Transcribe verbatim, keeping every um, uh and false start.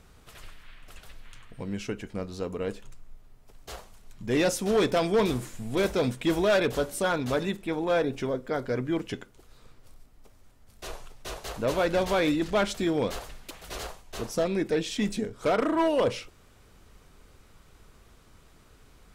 О, мешочек надо забрать. Да я свой, там вон в этом, в кевларе, пацан, вали в кевларе, чувака, карбюрчик. Давай, давай, ебашьте его. Пацаны, тащите. Хорош!